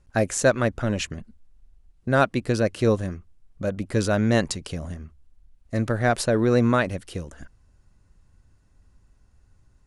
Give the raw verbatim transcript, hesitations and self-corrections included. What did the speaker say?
I accept my punishment, not because I killed him, but because I meant to kill him, and perhaps I really might have killed him.